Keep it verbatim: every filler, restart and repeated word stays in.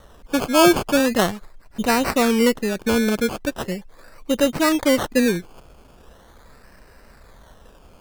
His voice trailed off, and I saw him looking at my mother's picture, with a blank face beneath.